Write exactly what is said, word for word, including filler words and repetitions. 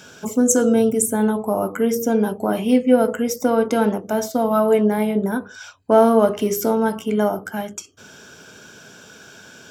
mafunzo mengi sana kwa Wakristo, na kwa hivyo Wakristo wote wanapaswa wawe nayo na wawe wakisoma kila wakati.